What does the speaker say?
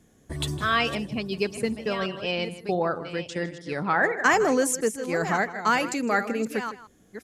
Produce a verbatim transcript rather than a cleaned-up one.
I am Kenya Gibson, filling in for Richard Gearhart. I'm Elizabeth Gearhart. I do marketing for...